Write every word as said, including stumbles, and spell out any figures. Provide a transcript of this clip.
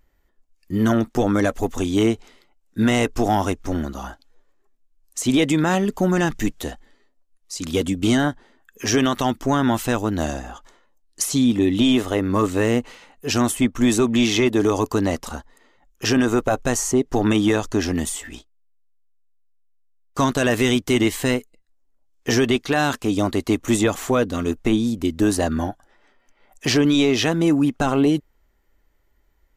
Non pour me l'approprier, mais pour en répondre. S'il y a du mal, qu'on me l'impute. S'il y a du bien, je n'entends point m'en faire honneur. Si le livre est mauvais, j'en suis plus obligé de le reconnaître. Je ne veux pas passer pour meilleur que je ne suis. Quant à la vérité des faits, je déclare qu'ayant été plusieurs fois dans le pays des deux amants, je n'y ai jamais ouï parler